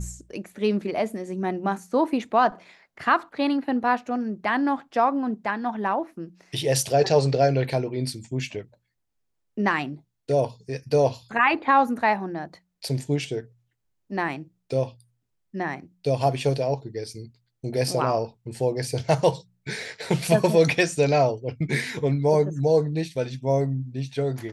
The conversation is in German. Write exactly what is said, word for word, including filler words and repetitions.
extrem viel Essen ist. Ich meine, du machst so viel Sport. Krafttraining für ein paar Stunden, dann noch joggen und dann noch laufen. Ich esse dreitausenddreihundert Kalorien zum Frühstück. Nein. Doch, ja, doch. dreitausenddreihundert. Zum Frühstück. Nein. Doch. Nein. Doch, habe ich heute auch gegessen. Und gestern wow. auch. Und vorgestern auch. Und vor, vorgestern auch. Und, und morgen, morgen nicht, weil ich morgen nicht joggen gehe.